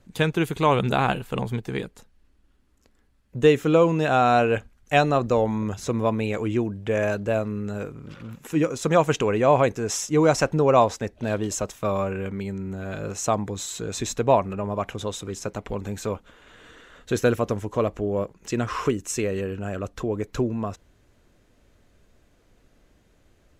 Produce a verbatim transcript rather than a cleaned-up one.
Kan inte du förklara vem det är för de som inte vet? Dave Filoni är en av dem som var med och gjorde den, för, som jag förstår det, jag har inte, jo jag har sett några avsnitt när jag visat för min eh, sambos systerbarn när de har varit hos oss och vill sätta på någonting, så, så istället för att de får kolla på sina skitserier, den här jävla Tåget Thomas.